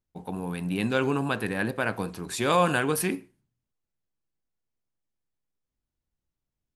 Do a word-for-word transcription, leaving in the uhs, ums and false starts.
o como vendiendo algunos materiales para construcción, algo así.